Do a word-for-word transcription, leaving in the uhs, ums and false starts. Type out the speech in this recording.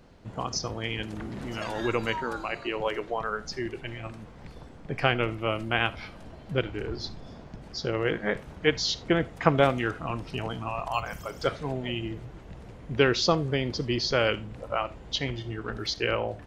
constantly, and you know, a Widowmaker might be like a one or a two depending on the kind of uh, map that it is. So it, it, it's going to come down to your own feeling on, on it, but definitely there's something to be said about changing your render scale